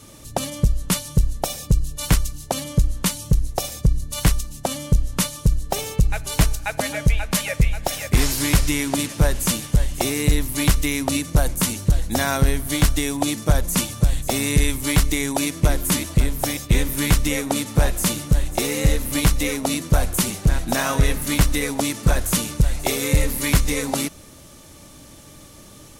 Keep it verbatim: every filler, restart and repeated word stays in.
Every day we party, every day we party. Now every day we party, every day we party. Every every day we party, every day we party. Now every day we party, every day we